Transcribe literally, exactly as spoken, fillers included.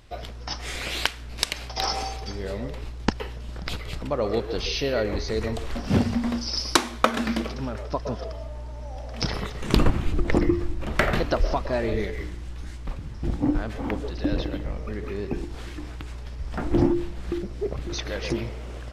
You hear me? I'm about to whoop the shit out of you, Salem. Come on, fucking. Get the fuck out of here. I've whooped his ass right now. Pretty good. Scratch me.